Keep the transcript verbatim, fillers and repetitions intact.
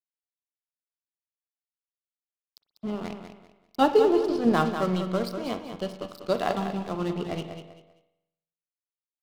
Yeah. So I think this is enough for me personally. uh, This looks good. I don't think there will be any